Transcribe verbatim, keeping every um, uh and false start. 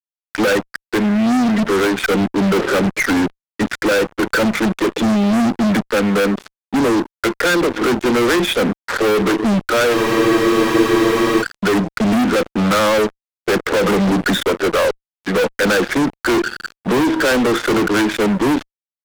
like the new liberation in the country. It's like the country getting new independence, you know, a kind of regeneration for the entire. They believe that now their problem would be sorted out, you know, and I think uh, those kind of celebrations, those